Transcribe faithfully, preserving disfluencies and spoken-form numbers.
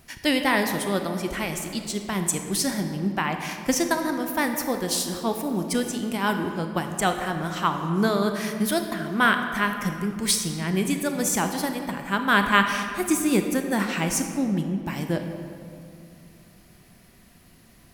对于大人所说的东西，他也是一知半解，不是很明白。可是当他们犯错的时候，父母究竟应该要如何管教他们好呢？你说打骂他肯定不行啊，年纪这么小，就算你打他骂他，他其实也真的还是不明白的。